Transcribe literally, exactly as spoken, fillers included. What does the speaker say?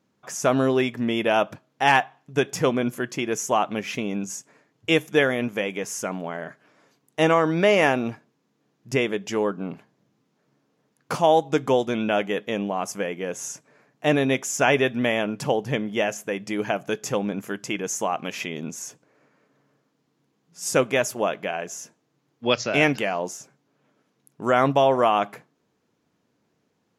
Summer League meetup at the Tillman Fertitta slot machines if they're in Vegas somewhere. And our man, David Jordan, called the Golden Nugget in Las Vegas, and an excited man told him, yes, they do have the Tillman Fertitta slot machines. So guess what, guys? What's that? And gals. Roundball Rock